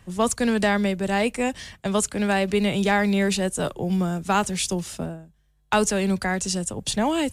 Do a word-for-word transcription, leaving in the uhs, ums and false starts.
Of wat kunnen we daarmee bereiken? En wat kunnen wij binnen een jaar neerzetten om uh, waterstof uh, auto in elkaar te zetten op snelheid?